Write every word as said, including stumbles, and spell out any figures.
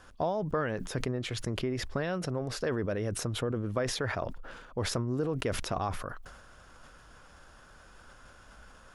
All Burnet took an interest in Katie's plans, and almost everybody had some sort of advice or help, or some little gift to offer.